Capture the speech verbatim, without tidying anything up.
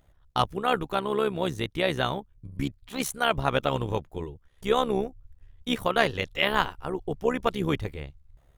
আপোনাৰ দোকানলৈ মই যেতিয়াই যাওঁ বিতৃষ্ণাৰ ভাৱ এটা অনুভৱ কৰোঁ কিয়নো ই সদায় লেতেৰা আৰু অপৰিপাটি হৈ থাকে।